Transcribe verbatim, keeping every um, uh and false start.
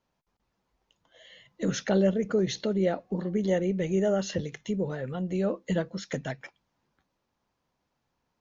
Euskal Herriko historia hurbilari begirada selektiboa eman dio erakusketak.